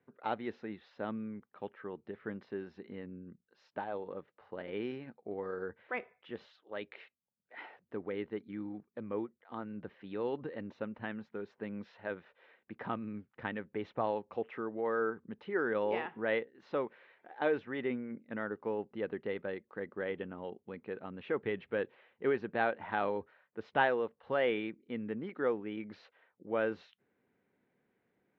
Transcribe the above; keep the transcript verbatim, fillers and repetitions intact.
obviously some cultural differences in style of play or Right. just like the way that you emote on the field. And sometimes those things have become kind of baseball culture war material, Yeah. right? So I was reading an article the other day by Craig Wright, and I'll link it on the show page, but it was about how the style of play in the Negro Leagues was